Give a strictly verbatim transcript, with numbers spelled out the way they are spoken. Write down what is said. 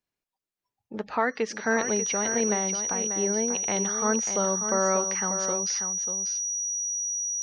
The park is currently park is jointly currently managed jointly by managed Ealing by and Ealing Hounslow and Borough Councils. Councils.